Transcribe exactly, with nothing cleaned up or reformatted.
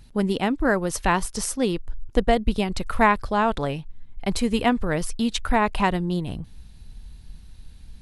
When the emperor was fast asleep, the bed began to crack loudly, and to the empress each crack had a meaning.